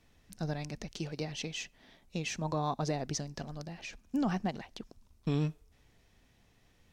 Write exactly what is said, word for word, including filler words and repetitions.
Az a rengeteg kihagyás és, és maga az elbizonytalanodás. No, hát meglátjuk. Hmm.